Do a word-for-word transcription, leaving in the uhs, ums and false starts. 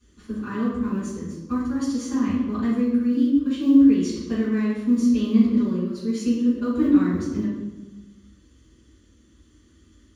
of idle promises are thrust aside, while every greedy, pushing priest that arrived from Spain and Italy was received with open arms and